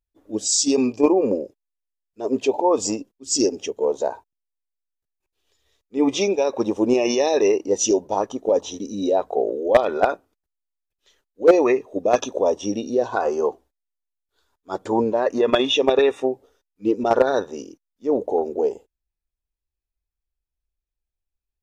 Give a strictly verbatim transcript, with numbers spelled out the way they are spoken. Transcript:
usiyemdhulumu na mchokozi usiyemchokoza. Ni ujinga kujivunia yale yasiyobaki kwa ajili yako, wala wewe hubaki kwa ajili ya hayo. Matunda ya maisha marefu ni maradhi ya ukongwe.